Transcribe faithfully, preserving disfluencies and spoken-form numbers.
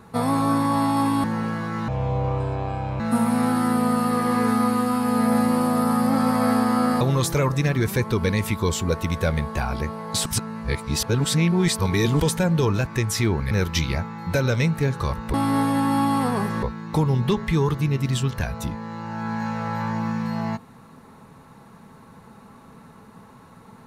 Ha uno straordinario effetto benefico sull'attività mentale, spostando l'attenzione e l'energia dalla mente al corpo, con un doppio ordine di risultati.